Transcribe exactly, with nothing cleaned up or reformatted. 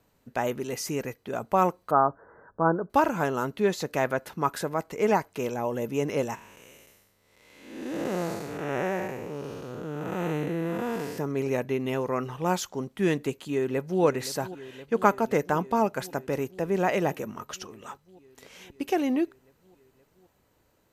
päiville siirrettyä palkkaa, vaan parhaillaan työssä käyvät maksavat eläkkeellä olevien elä. miljardin euron laskun työntekijöille vuodessa, joka katetaan palkasta perittävillä eläkemaksuilla. Mikäli nyt